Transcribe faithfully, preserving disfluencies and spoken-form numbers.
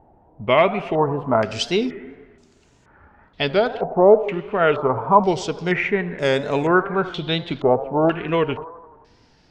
bow before His Majesty. And that approach requires a humble submission and alert listening to God's Word in order